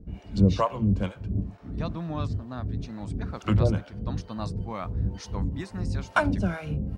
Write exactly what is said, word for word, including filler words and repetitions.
Is there a problem, Lieutenant? Я думаю, основная причина успеха как раз таки в том, что нас двое, что в бизнесе, что I'm в... sorry.